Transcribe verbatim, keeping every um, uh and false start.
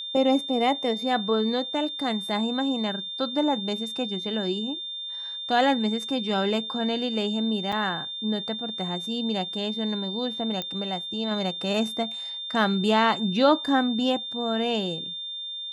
Pero espérate, o sea, vos no te alcanzás a imaginar todas las veces que yo se lo dije, todas las veces que yo hablé con él y le dije, mira, no te portes así, mira que eso no me gusta, mira que me lastima, mira que este, cambia, yo cambié por él.